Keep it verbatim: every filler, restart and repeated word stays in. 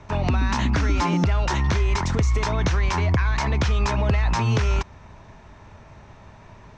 On my credit, don't get it twisted or dreaded. I am the king and will not be it.